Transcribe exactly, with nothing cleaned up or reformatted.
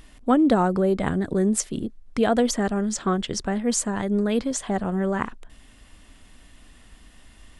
One dog lay down at Lynn's feet, the other sat on his haunches by her side and laid his head on her lap.